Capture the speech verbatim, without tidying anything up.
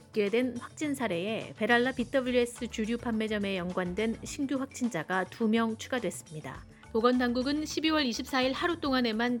된 확진 사례에 베랄라 비더블유에스 주류 판매점에 연관된 신규 확진자가 두 명 추가됐습니다. 보건당국은 십이월 이십사일 하루 동안에만